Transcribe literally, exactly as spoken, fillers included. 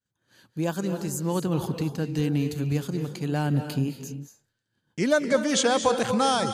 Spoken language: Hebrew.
ביחד עם התזמורת המלכותית הדנית, וביחד עם הקהילה הענקית. אילן גביש היה פה טכנאי.